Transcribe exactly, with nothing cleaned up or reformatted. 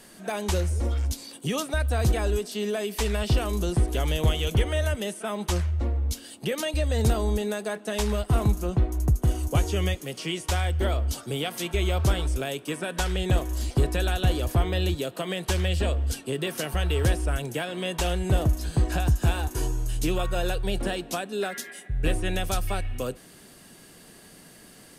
Dangles. You's not a gal with your life in a shambles. Give me one, you give me, let me sample. Give me, give me now, me not got time with ample. Watch you make me three-star girl. Me have to get your pints like it's a domino. You tell all of your family you're coming to me show. You're different from the rest and gal me don't know. Ha ha. You a go lock me tight padlock. Blessing never fat but